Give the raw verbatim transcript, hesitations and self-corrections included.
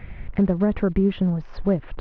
and the retribution was swift.